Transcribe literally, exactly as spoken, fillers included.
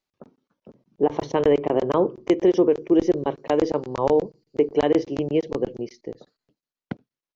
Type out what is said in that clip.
La façana de cada nau té tres obertures emmarcades amb maó de clares línies modernistes.